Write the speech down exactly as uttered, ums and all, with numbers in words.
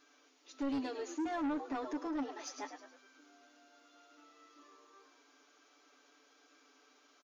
一人の娘を持った男がいました。